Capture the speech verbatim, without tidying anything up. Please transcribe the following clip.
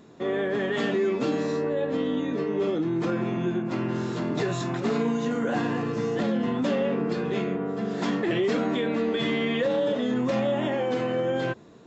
And you said you unburden. Just close your eyes and make believe, and you can be anywhere.